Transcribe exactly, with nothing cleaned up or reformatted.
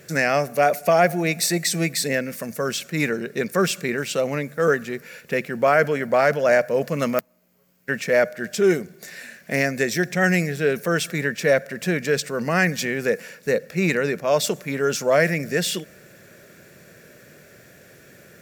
Now, about five weeks, six weeks in from First Peter, in First Peter, so I want to encourage you, take your Bible, your Bible app, open them up, Peter chapter two. And as you're turning to First Peter chapter two, just to remind you that, that Peter, the Apostle Peter, is writing this